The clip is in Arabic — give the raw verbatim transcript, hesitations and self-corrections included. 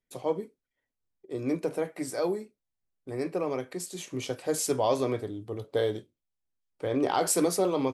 صحابي ان انت تركز قوي، لان انت لو مركزتش مش هتحس بعظمة البلوتاية دي. فاهمني؟ عكس مثلا لما